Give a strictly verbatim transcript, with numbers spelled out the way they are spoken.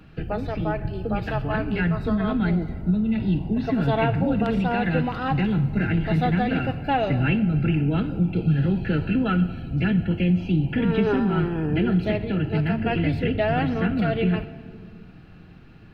Pasar pagi, pasar pagi, dan pengalaman mengenai usaha kedua-dua negara dalam peralihan tenaga, selain memberi ruang untuk meneroka peluang dan potensi kerjasama hmm, dalam sektor tenaga elektrik bersama pihak